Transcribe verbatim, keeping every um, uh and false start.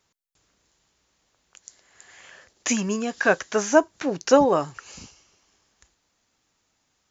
ты меня как то запутала